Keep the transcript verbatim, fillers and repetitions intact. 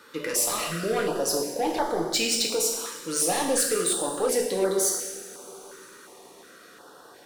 harmônicas ou contrapontísticas usadas pelos compositores